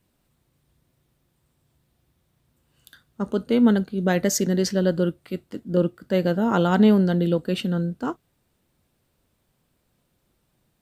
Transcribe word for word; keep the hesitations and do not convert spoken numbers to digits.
కాకపోతే మనకి బయట సీనరీస్‌లలో దొరికే దొరుకుతాయి కదా! అలానే ఉందండి లొకేషన్ అంతా.